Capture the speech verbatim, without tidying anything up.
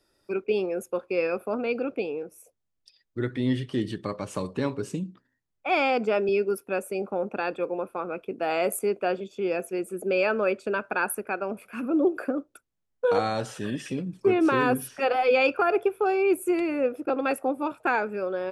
Grupinhos, porque eu formei grupinhos. Grupinhos de quê? De pra passar o tempo, assim? É, de amigos para se encontrar de alguma forma que desse. A gente, às vezes, meia-noite na praça e cada um ficava num canto Ah, sim, sim, de aconteceu isso. máscara. E aí, claro que foi se ficando mais confortável, né?